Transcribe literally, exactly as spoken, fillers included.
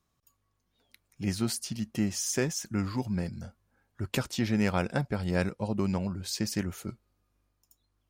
Les hostilités cessent le jour même, le quartier-général impérial ordonnant le cessez-le-feu.